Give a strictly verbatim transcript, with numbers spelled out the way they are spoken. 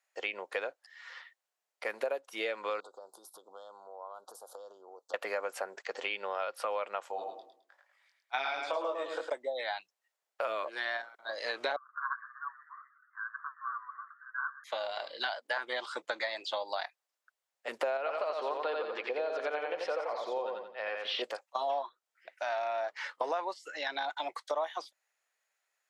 ترين وكده. كان تلات ايام برضه، كان في استجمام وعملت سفاري وطلعت جبل سانت كاترين واتصورنا فوق. آه ان شاء الله دي الخطه الجايه يعني. اه ده فلا ده هي الخطه الجايه ان شاء الله يعني. انت رحت اسوان طيب قبل كده؟ اذا كان انا نفسي اروح اسوان في الشتاء. اه والله بص يعني انا كنت رايح